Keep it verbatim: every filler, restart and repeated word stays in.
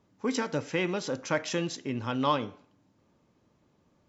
Which are the famous attractions in Hanoi?